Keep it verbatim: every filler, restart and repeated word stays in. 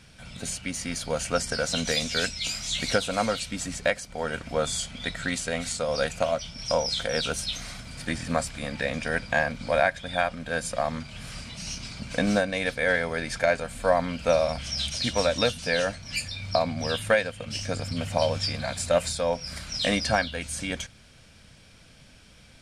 the species was listed as endangered because the number of species exported was decreasing, so they thought, oh, okay, this species must be endangered. And what actually happened is um, in the native area where these guys are from, the people that lived there um, were afraid of them because of mythology and that stuff, so anytime they'd see a